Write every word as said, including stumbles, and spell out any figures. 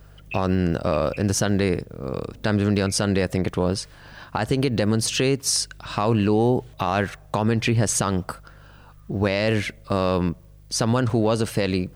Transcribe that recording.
on uh, in the Sunday, uh, Times of India on Sunday, I think it was. I think it demonstrates how low our commentary has sunk, where um, someone who was a fairly